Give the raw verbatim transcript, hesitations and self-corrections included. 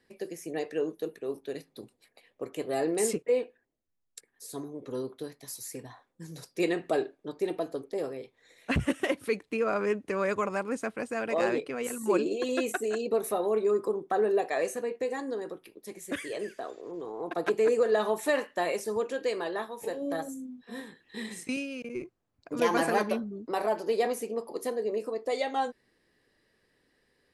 que si no hay producto, el producto eres tú. Porque Sí, realmente somos un producto de esta sociedad. Nos tienen pal, nos tienen pa'l tonteo, que efectivamente, voy a acordar de esa frase ahora cada vez que oye, vaya al mall. sí, sí, por favor, yo voy con un palo en la cabeza para ir pegándome, porque pucha que se tienta uno. ¿Para qué te digo en las ofertas? Eso es otro tema, las ofertas. Uh, sí, me Ya, más pasa lo rato, mismo. más rato te llamo y seguimos escuchando que mi hijo me está llamando.